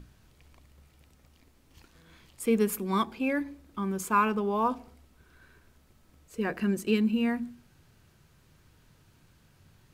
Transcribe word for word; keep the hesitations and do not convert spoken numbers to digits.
See this lump here on the side of the wall? See how it comes in here?